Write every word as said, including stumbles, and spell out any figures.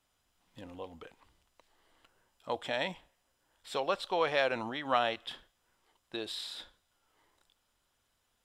in a little bit. Okay, so let's go ahead and rewrite this